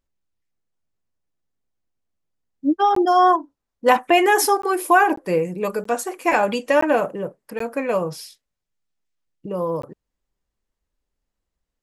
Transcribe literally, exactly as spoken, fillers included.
No, no, las penas son muy fuertes. Lo que pasa es que ahorita lo, lo- creo que los, lo-